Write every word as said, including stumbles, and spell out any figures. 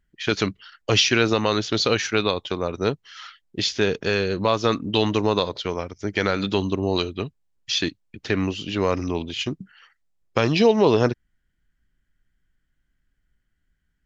İşte tüm aşure zamanı mesela aşure dağıtıyorlardı. İşte e, bazen dondurma dağıtıyorlardı. Genelde dondurma oluyordu. İşte Temmuz civarında olduğu için. Bence olmalı. Hani